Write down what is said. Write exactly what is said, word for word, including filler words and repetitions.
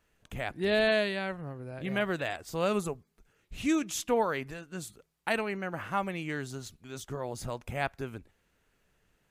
captain. Yeah, yeah, I remember that. You yeah. remember that? So that was a huge story. This I don't remember how many years this this girl was held captive, and